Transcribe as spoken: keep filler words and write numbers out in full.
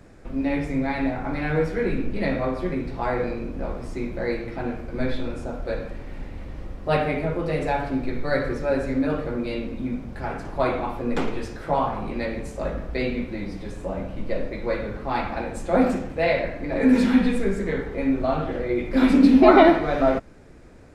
Noticing around it, I mean, I was really, you know, I was really tired and obviously very kind of emotional and stuff, but like a couple of days after you give birth, as well as your milk coming in, you kind of quite often that you just cry, you know, it's like baby blues, just like you get a big wave of crying, and it started there, you know, and then I just was sort of in the lingerie kind of department when like